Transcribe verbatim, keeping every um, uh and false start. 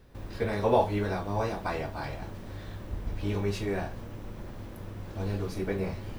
คือนายเขาบอกพี่ไปแล้วว่าอย่าไปอย่าไปอ่ะพี่ก็ไม่เชื่อเราจะดูซิเป็นไง